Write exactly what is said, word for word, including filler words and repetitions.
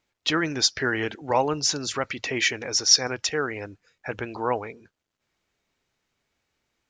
During this period, Rawlinson's reputation as a sanitarian had been growing.